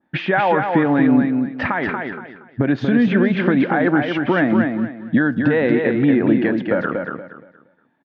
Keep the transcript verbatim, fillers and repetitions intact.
shower, shower feeling, feeling tired. tired. But as soon as you reach for the Irish Spring, your day immediately gets better.